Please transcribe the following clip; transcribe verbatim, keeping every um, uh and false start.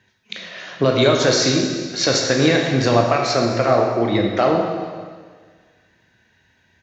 La diòcesi s'estenia fins a la part central oriental.